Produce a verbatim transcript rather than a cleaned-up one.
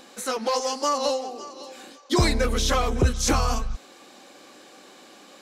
I'm all on my own. You ain't never shy with a chop.